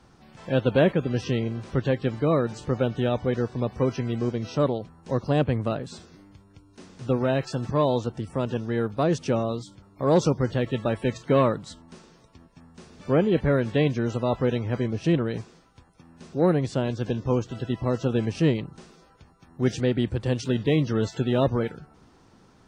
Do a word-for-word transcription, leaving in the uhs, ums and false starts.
At the back of the machine, protective guards prevent the operator from approaching the moving shuttle, or clamping vise. The racks and prawls at the front and rear vise jaws are also protected by fixed guards. For any apparent dangers of operating heavy machinery, warning signs have been posted to the parts of the machine, which may be potentially dangerous to the operator.